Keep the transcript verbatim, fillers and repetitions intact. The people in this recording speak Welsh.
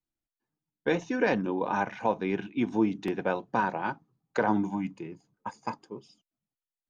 Beth yw'r enw a rhoddir i fwydydd fel bara, grawnfwydydd a thatws?